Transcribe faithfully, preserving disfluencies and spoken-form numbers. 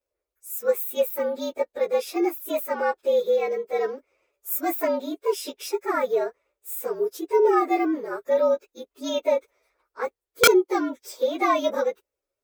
स्वस्य सङ्गीतप्रदर्शनस्य समाप्तेः अनन्तरं स्वसङ्गीतशिक्षकाय समुचितम् आदरं नाकरोत् इत्येतत् अत्यन्तं खेदाय भवति।